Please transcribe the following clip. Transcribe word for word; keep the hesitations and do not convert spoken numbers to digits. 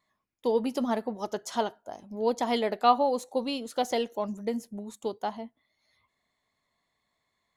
तो भी तुम्हारे को बहुत अच्छा लगता है। वो चाहे लड़का हो, उसको भी उसका सेल्फ कॉन्फिडेंस बूस्ट होता है।